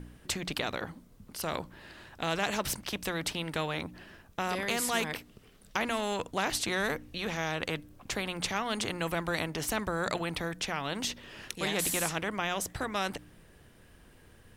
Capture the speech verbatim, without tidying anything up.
two together. So uh, that helps keep the routine going. Um, Very and smart. Like, I know last year you had a training challenge in November and December, a winter challenge, where yes. you had to get one hundred miles per month.